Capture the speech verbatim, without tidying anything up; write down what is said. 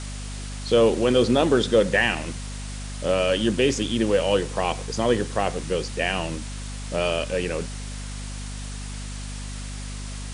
So when those numbers go down, uh, you're basically eating away all your profit. It's not like your profit goes down, uh, you know,